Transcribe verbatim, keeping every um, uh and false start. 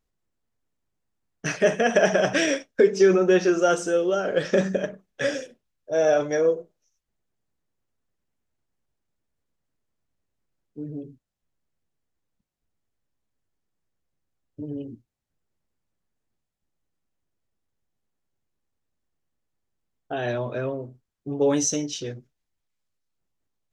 O tio não deixa usar celular. É, o meu. Uhum, uhum. Ah, é, um, é um, um bom incentivo.